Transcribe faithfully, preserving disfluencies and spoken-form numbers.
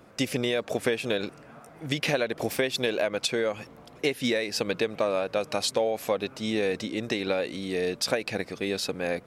definere professionel. Vi kalder det professionel amatør. F I A, som er dem, der, der, der står for det, de, de inddeler i tre kategorier, som er